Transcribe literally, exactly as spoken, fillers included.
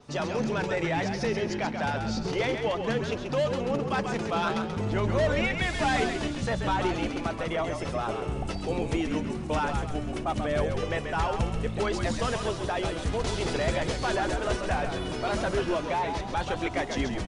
Tinha muitos materiais que seriam descartados. E é importante todo mundo participar. Jogou limpo, hein, pai? Separe e limpe material reciclado, como vidro, plástico, papel, metal. Depois é só depositar em uns pontos de entrega espalhados pela cidade. Para saber os locais, baixe o aplicativo.